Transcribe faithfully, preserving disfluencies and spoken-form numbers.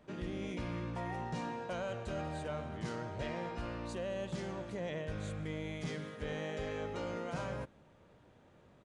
A touch of your hand says you'll catch me if ever